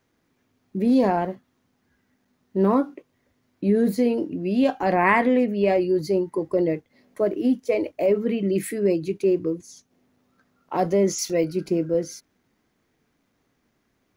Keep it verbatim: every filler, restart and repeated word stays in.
we are not using we rarely we are using coconut for each and every leafy vegetables, others vegetables.